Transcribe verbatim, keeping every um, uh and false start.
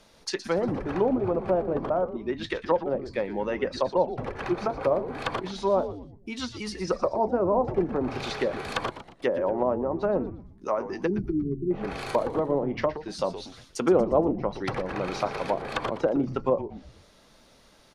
Six for him, because normally when a player plays badly, they just get dropped the next game or they get subbed off. With Saka, it's just like he just he's, he's Arteta's asking for him to just get get it online. You know what I'm saying? Like, there would be motivation, but it's whether or not he trusts his subs. To be honest, I wouldn't trust Reece James over Saka, but Arteta needs to put